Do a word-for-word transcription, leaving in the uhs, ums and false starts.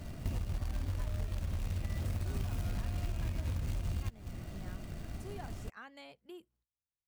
主要是安尼，你